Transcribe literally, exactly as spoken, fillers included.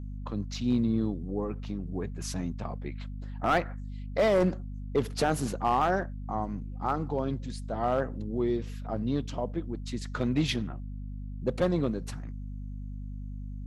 continue working with the same topic. All right. And if chances are, um, I'm going to start with a new topic, which is conditional, depending on the time.